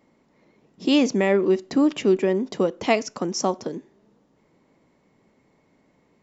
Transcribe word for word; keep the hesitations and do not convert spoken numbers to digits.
He is married with two children to a tax consultant